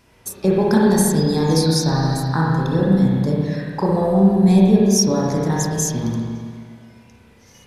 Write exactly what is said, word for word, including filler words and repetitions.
evocan las señales usadas anteriormente como un medio visual de transmisión.